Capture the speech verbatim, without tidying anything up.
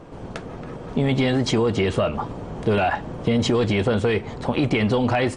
因为今天是期货结算嘛，对不对？今天期货结算，所以从一点钟开始